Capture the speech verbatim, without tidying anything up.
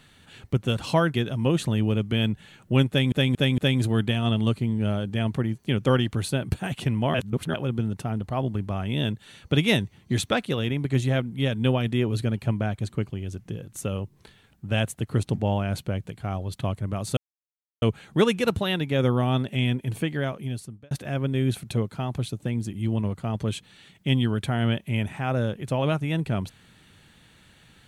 But the hard get emotionally would have been when thing, thing, thing, things were down and looking uh, down pretty, you know, thirty percent back in March. That would have been the time to probably buy in. But again, you're speculating because you have you had no idea it was going to come back as quickly as it did. So that's the crystal ball aspect that Kyle was talking about. So, so really get a plan together, Ron, and, and figure out, you know, some best avenues for to accomplish the things that you want to accomplish in your retirement and how to. It's all about the incomes.